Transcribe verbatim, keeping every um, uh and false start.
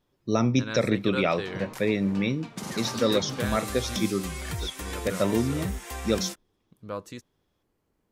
L'àmbit territorial preferentment és de les comarques gironines, Catalunya i els